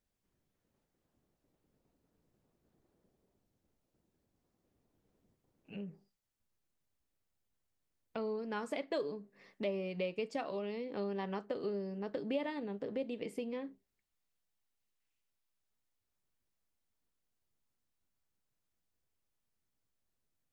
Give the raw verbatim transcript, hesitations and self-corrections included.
Ừ. Ừ, nó sẽ tự để để cái chậu đấy, ừ, là nó tự nó tự biết á, nó tự biết đi vệ sinh á.